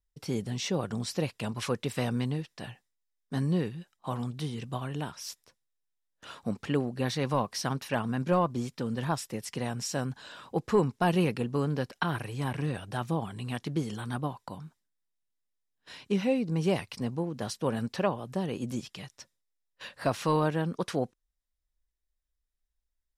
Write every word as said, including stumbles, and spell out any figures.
I tiden körde hon sträckan på fyrtiofem minuter, men nu har hon dyrbar last. Hon plogar sig vaksamt fram en bra bit under hastighetsgränsen och pumpar regelbundet arga röda varningar till bilarna bakom. I höjd med Jäkneboda står en tradare i diket. Chauffören och två